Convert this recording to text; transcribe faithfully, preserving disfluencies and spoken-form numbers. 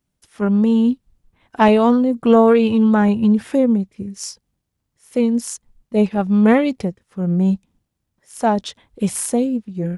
For me, I only glory in my infirmities, since they have merited for me such a Savior.